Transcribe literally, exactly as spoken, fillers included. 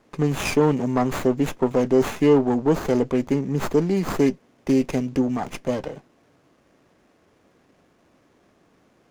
shown among service providers here were worth celebrating, Mister Lee said they can do much better.